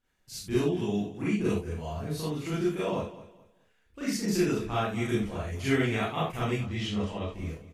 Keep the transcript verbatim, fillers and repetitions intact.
build or rebuild their lives on the truth of God. Please consider the part you can play during our upcoming Vision on Appeal.